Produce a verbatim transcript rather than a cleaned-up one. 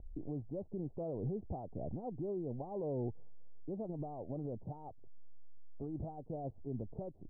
was just getting started with his podcast. Now Gillie and Wallo, you're talking about one of the top three podcasts in the country.